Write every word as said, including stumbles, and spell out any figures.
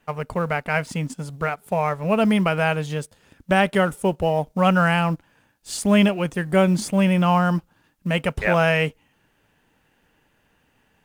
of the quarterback I've seen since Brett Favre. And what I mean by that is just backyard football, run around, sling it with your gun-slinging arm, make a play. Yep.